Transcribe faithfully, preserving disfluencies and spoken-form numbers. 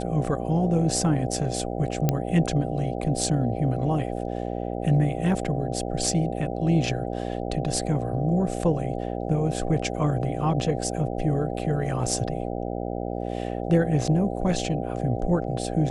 over all those sciences which more intimately concern human life, and may afterwards proceed at leisure to discover more fully those which are the objects of pure curiosity. There is no question of importance whose